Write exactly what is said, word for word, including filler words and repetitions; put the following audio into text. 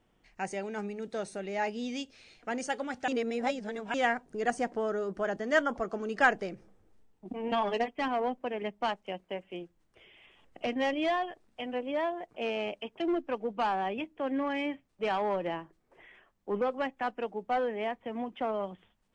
Hace algunos minutos Soledad Guidi. Vanessa, ¿cómo estás? Gracias por, por atendernos, por comunicarte. No, gracias a vos por el espacio, Steffi. En realidad, en realidad eh, estoy muy preocupada y esto no es de ahora. UDOCBA está preocupado desde hace muchos